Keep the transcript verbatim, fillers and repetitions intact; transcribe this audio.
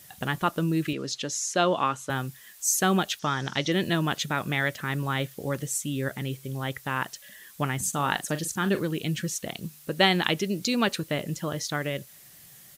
And I thought the movie was just so awesome, so much fun. I didn't know much about maritime life or the sea or anything like that when I saw it. So I just found it really interesting. But then I didn't do much with it until I started